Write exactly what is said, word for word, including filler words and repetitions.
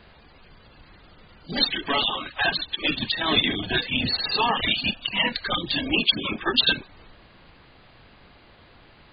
Mister Brown asked me to tell you that he's sorry he can't come to meet you in person.